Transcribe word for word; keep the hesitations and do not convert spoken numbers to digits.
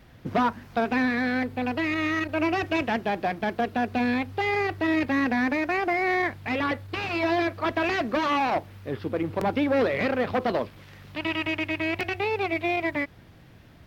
Va. El aquí, el Cotolengo. El superinformativo de R J dos.